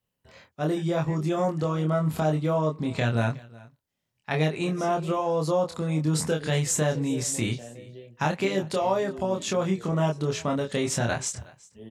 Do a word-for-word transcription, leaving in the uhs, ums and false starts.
ولی یهودیان دائما فریاد می‌کردند اگر این مرد را آزاد کنی دوست قیصر نیستی. هر که ادعای پادشاهی کند دشمن قیصر است.